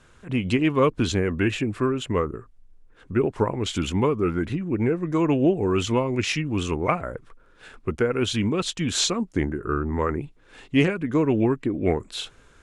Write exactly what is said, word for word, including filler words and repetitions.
and he gave up his ambition for his mother. Bill promised his mother that he would never go to war as long as she was alive, but that as he must do something to earn money, he had to go to work at once.